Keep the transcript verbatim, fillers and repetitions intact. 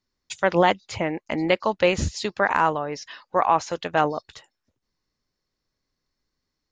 for lead-tin and nickel-based superalloys were also developed.